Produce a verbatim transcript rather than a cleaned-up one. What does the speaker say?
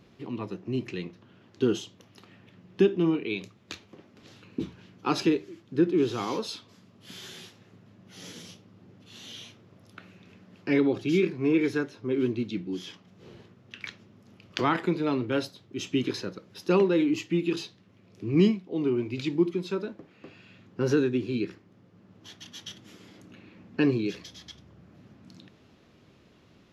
omdat het niet klinkt. Dus, tip nummer één. Als je dit uw zaal is en je wordt hier neergezet met uw digiboot, waar kunt u dan het best uw speakers zetten? Stel dat je uw speakers niet onder uw digiboot kunt zetten, dan zet je die hier en hier.